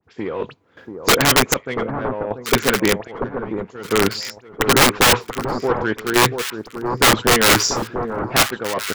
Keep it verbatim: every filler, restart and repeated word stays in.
field. So having something in the middle is going to be important for boost. If we're going four three three, those wingers have to go up the